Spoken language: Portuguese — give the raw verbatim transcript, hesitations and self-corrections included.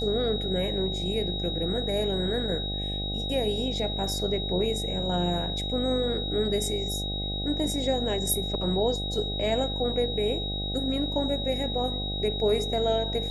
assunto, né, no dia do programa dela, nananã. E aí já passou depois, ela, tipo, num, num desses, num desses jornais, assim, famosos, ela com o bebê, dormindo com o bebê reborn, depois dela ter